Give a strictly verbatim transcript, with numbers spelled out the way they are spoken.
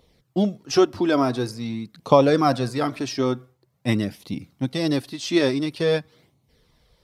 اون شد پول مجازی. کالای مجازی هم که شد ان اف تی. نکته ان اف تی چیه؟ اینه که